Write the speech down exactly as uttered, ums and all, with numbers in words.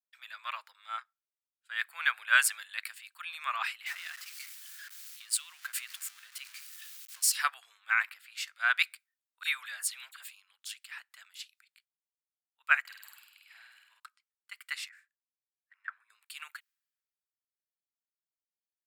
من مرض ما فيكون ملازما لك في كل مراحل حياتك، يزورك في طفولتك، تصحبه معك في شبابك، ويلازمك في نضجك حتى مشيبك. وبعد كل هذا الوقت تكتشف أنه يمكنك